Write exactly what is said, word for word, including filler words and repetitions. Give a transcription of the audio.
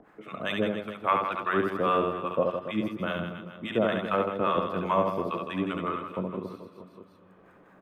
Zwischen eingänglichen Charakter Grayskull bewacht Beastman, wieder ein Charakter aus der Masters of the Universe Fundus.